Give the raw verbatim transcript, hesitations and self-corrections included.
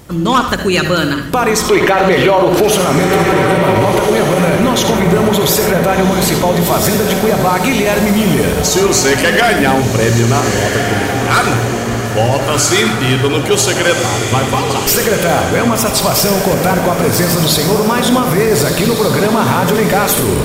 Nota Cuiabana. Para explicar melhor o funcionamento do programa Nota Cuiabana, nós convidamos o secretário municipal de Fazenda de Cuiabá, Guilherme Miller. Se você quer ganhar um prêmio na Nota Cuiabana, bota sentido no que o secretário vai falar. Secretário, é uma satisfação contar com a presença do senhor mais uma vez aqui no programa Rádio Lencastro.